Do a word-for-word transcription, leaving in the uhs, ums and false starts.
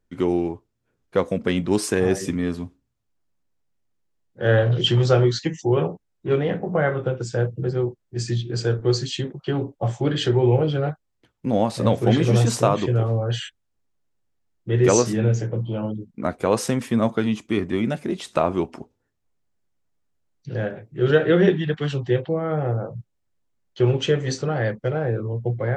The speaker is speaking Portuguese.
que eu, que eu acompanhei do C S Ai, mesmo. é, eu tive uns amigos que foram, e eu nem acompanhava tanto essa época, mas eu, esse, essa época eu assisti porque o- a Fúria chegou longe, né? Nossa, É, a não, Fúria fomos chegou na injustiçados, pô. semifinal, eu acho. Aquela, Merecia, né, ser campeão ali. aquela semifinal que a gente perdeu, inacreditável, pô. É, eu já eu revi depois de um tempo a, que eu não tinha visto na época, né? Eu não acompanhava.